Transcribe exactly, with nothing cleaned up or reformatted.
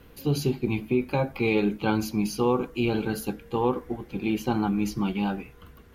Esto significa que el transmisor y el receptor utilizan la misma llave.